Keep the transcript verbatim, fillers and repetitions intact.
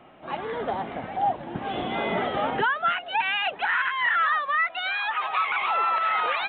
I didn't know that. Go, Marky! Go!